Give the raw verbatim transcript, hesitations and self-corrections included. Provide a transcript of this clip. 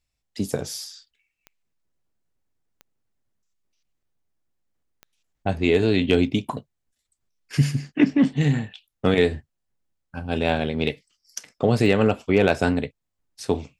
quizás. Así es, soy yo y tico. No, mire, hágale, hágale, mire. ¿Cómo se llama la fobia a la sangre? Su